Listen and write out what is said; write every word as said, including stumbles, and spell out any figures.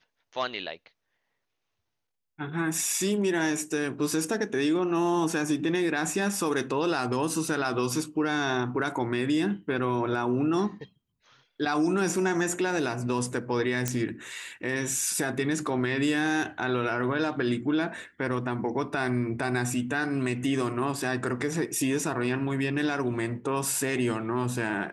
funny like. Ajá, sí, mira, este, pues esta que te digo, no, o sea, sí tiene gracia, sobre todo la dos, o sea, la dos es pura, pura comedia, pero la uno, la uno es una mezcla de las dos, te podría decir. Es, o sea, tienes comedia a lo largo de la película, pero tampoco tan, tan así, tan metido, ¿no? O sea, creo que se- sí desarrollan muy bien el argumento serio, ¿no? O sea,